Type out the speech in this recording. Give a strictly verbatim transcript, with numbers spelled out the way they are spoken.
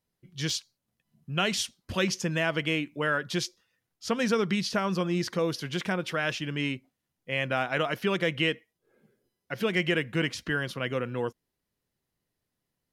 just nice place to navigate where just some of these other beach towns on the East Coast are just kind of trashy to me. And uh, I don't, I feel like I get, I feel like I get a good experience when I go to North.